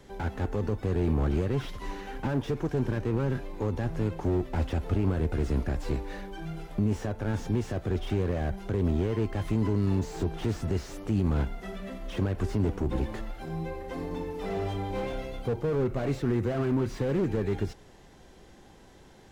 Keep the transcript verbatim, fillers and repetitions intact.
a Capodoperei molierești a început într-adevăr odată cu acea prima reprezentație. Ni s-a transmis aprecierea premierei ca fiind un succes de stimă și mai puțin de public. Poporul Parisului vrea mai mult să râdă decât